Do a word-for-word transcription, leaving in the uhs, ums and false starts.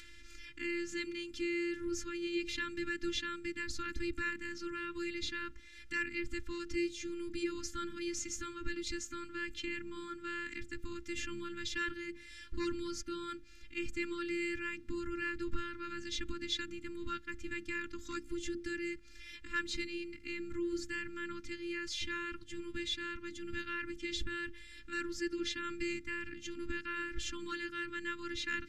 ضمن اینکه روزهای یک شنبه و دوشنبه در ساعت‌های بعد از ظهر و اوایل شب در ارتفاعات جنوبی استان‌های سیستان و بلوچستان و کرمان و ارتفاعات شمال و شرق هرمزگان احتمال رگبار و رعد و برق و وزش باد شدید موقتی و گرد و خاک وجود داره. همچنین امروز در مناطقی از شرق، جنوب شرق و جنوب غرب کشور و روز دوشنبه در جنوب غرب، شمال غرب و نوار شرق